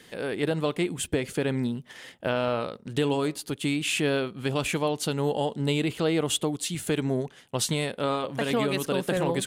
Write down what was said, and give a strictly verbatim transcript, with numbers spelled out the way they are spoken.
jeden velký úspěch firemní. Deloitte totiž vyhlašoval cenu o nejrychleji rostoucí firmu vlastně v regionu, tady technologickou